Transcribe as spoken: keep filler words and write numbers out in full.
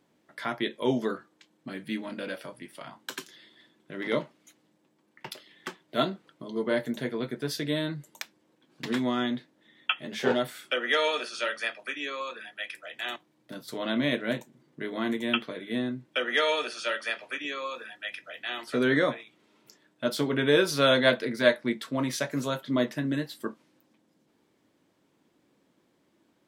copy it over my v one dot f l v file. There we go. Done. We'll go back and take a look at this again. Rewind. And sure enough... There we go. This is our example video that I'm making right now. That's the one I made, right? Rewind again, play it again. There we go. This is our example video that I'm making right now. So there you go. That's what it is. I uh, got exactly twenty seconds left in my ten minutes for